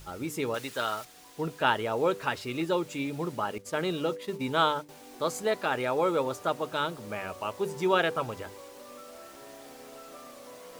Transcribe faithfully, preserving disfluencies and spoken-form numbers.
हांवी सेवा दितां, पूण कार्यावळ खाशेली जावची म्हूण बारीकसाणेन लक्ष दिना तसल्या कार्यावळ वेवस्थापकांक मेळपाकूच जिवार येता म्हज्या.